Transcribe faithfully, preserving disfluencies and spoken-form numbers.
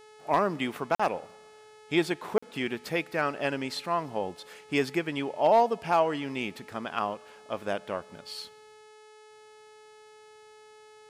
armed you for battle. He has equipped you to take down enemy strongholds. He has given you all the power you need to come out of that darkness.